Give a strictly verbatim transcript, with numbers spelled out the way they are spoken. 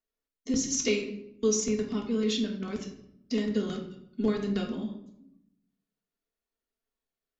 This estate will see the population of North Dandalup more than double.